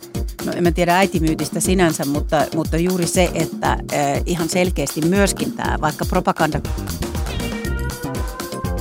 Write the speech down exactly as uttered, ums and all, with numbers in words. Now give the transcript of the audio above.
No en mä tiedä äitimyytistä sinänsä, mutta, mutta juuri se, että eh, ihan selkeästi myöskin tämä vaikka propaganda